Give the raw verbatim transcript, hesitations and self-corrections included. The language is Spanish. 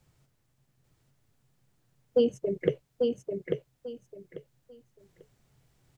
Sí, siempre, sí, siempre, sí, siempre, sí, siempre.